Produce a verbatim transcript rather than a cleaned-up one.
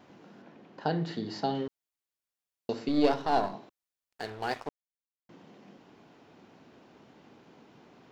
Tan Che Sang, Sophia Hull, and Michael